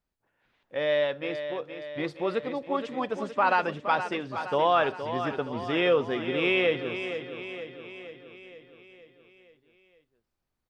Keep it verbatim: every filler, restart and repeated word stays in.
É, minha, espo... minha esposa que não curte muito essas paradas de passeios históricos, visita museus, igrejas.